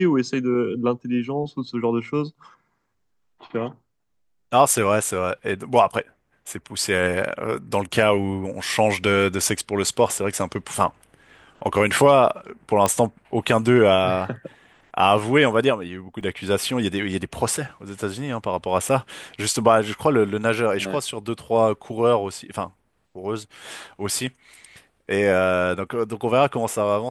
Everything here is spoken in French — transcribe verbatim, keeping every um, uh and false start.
ou essaye de, de l'intelligence ou ce genre de choses, tu vois. Non, c'est vrai, c'est vrai. Et d- bon, après, c'est poussé euh, dans le cas où on change de, de sexe pour le sport, c'est vrai que c'est un peu... pou- Enfin, encore une fois, pour l'instant, aucun d'eux a, a avoué, on va dire, mais il y a eu beaucoup d'accusations, il y a des, il y a des procès aux États-Unis hein, par rapport à ça. Juste, bah, je crois, le, le nageur, et je crois Ouais. sur deux, trois coureurs aussi, enfin, coureuses aussi. Et euh, donc, euh, donc on verra comment ça va avancer.